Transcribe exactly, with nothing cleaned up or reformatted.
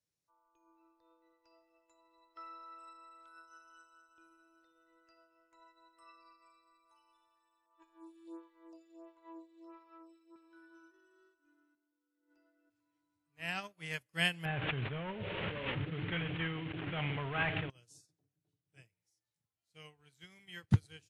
Now we have Grandmaster Zoe, who's going to do some miraculous things. So resume your position.